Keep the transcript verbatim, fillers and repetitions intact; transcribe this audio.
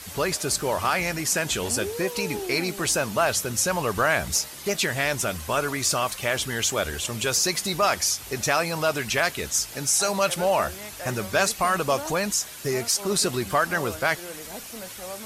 Place to score high-end essentials at fifty to eighty percent less than similar brands. Get your hands on buttery soft cashmere sweaters from just sixty bucks, Italian leather jackets, and so much more. And the best part about Quince, they exclusively partner with factories.